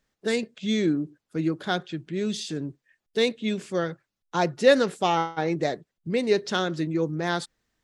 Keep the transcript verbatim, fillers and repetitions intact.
Thank you for your contribution. Thank you for identifying that many a times in your master